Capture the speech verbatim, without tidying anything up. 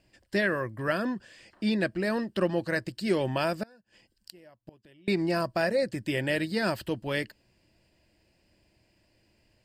Terrorgram είναι πλέον τρομοκρατική ομάδα και αποτελεί μια απαραίτητη ενέργεια αυτό που έκανε